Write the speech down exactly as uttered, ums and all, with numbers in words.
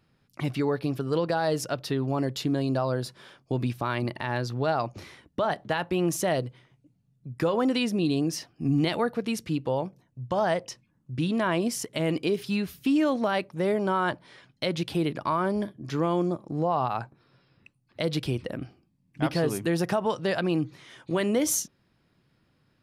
If you're working for the little guys, up to one or two million dollars will be fine as well. But that being said, go into these meetings, network with these people, but be nice. And if you feel like they're not educated on drone law, educate them. Because Absolutely. there's a couple, there, I mean, when this